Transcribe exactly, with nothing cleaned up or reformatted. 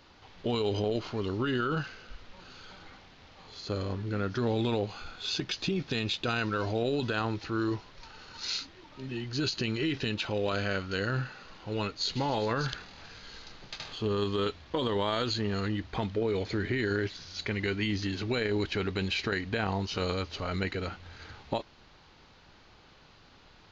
oil hole for the rear. So I'm going to drill a little sixteenth inch diameter hole down through the existing eighth inch hole I have there. I want it smaller so that otherwise, you know, you pump oil through here, it's going to go the easiest way, which would have been straight down. So that's why I make it a lot.